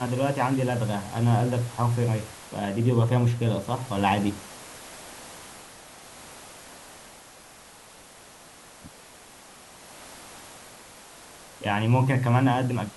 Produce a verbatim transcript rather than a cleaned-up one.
انا دلوقتي عندي لدغة، انا قلبك في حرف ر، فدي بيبقى فيها مشكلة صح ولا عادي؟ يعني ممكن كمان اقدم